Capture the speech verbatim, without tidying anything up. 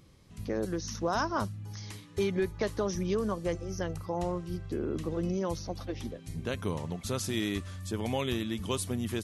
le soir. Et le quatorze juillet, on organise un grand vide-grenier en centre-ville. D'accord, donc ça c'est c'est vraiment les, les grosses manifestations